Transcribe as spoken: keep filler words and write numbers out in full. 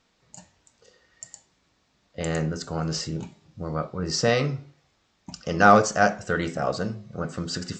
And let's go on to see more about what he's saying. And now it's at thirty thousand. It went from sixty-four